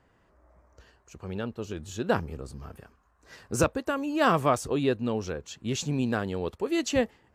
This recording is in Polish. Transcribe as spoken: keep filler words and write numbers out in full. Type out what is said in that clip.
Przypominam, to z Żydami rozmawiam. Zapytam ja was o jedną rzecz. Jeśli mi na nią odpowiecie,